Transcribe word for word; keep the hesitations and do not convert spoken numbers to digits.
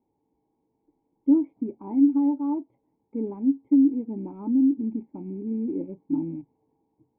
Durch die Einheirat gelangten ihre Namen in die Familie ihres Mannes.